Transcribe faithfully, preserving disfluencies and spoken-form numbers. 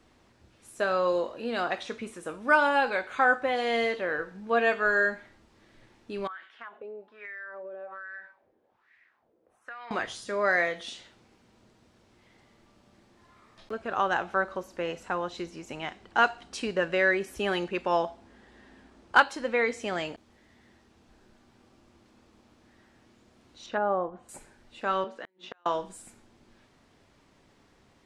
So, you know, extra pieces of rug or carpet or whatever you want, camping gear or whatever. So much storage. Look at all that vertical space, how well she's using it. Up to the very ceiling, people. Up to the very ceiling. Shelves, shelves and shelves.